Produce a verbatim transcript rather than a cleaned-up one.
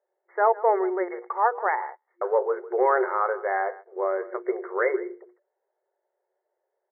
cell phone-related car crash. What was born out of that was something great.